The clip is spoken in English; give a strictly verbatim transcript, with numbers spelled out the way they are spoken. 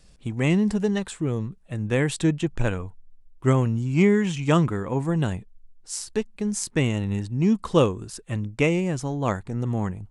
He ran into the next room, and there stood Geppetto, grown years younger overnight, spick and span in his new clothes and gay as a lark in the morning.